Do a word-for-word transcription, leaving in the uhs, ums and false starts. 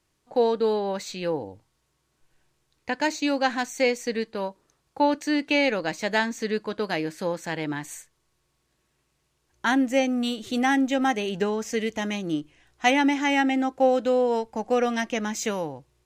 行動をしよう。高潮が発生すると、交通経路が遮断することが予想されます。安全に避難所まで移動するために、早め早めの行動を心がけましょう。